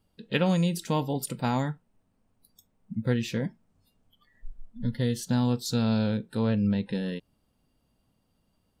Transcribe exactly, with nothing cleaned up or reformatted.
It only needs twelve volts to power, I'm pretty sure. Okay, so now let's uh, go ahead and make a